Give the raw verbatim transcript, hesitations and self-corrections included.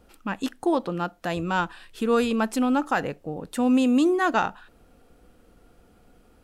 まあ、一校となった今、広い町の中でこう町民みんなが